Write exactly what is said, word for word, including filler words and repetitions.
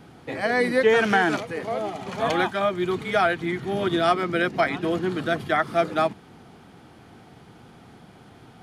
Chairman वीरों की हाल ठीक हो जनाब। मेरे भाई दोस्त मिर्जा इश्तियाक साहब जनाब